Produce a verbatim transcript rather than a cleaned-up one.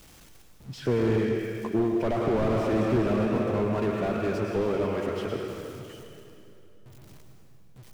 Sí, para jugar así, inclinando el control Mario Kart y eso todo era muy fácil.